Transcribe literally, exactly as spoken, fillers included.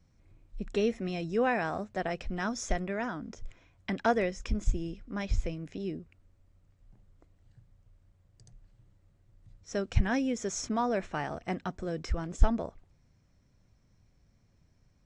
It gave me a U R L that I can now send around, and others can see my same view. So can I use a smaller file and upload to Ensemble?